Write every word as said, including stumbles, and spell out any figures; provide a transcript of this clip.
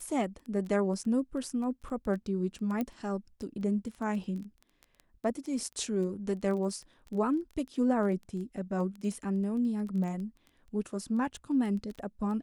said that there was no personal property which might help to identify him. But it is true that there was one peculiarity about this unknown young man which was much commented upon